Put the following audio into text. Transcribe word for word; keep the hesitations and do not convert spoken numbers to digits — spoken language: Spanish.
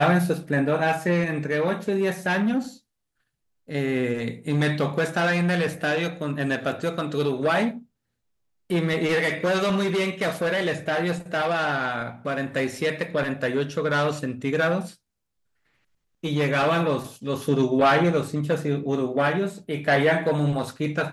en su esplendor hace entre ocho y diez años, eh, y me tocó estar ahí en el estadio con, en el partido contra Uruguay, y, me, y recuerdo muy bien que afuera del estadio estaba a cuarenta y siete, cuarenta y ocho grados centígrados, y llegaban los, los uruguayos, los hinchas uruguayos, y caían como mosquitas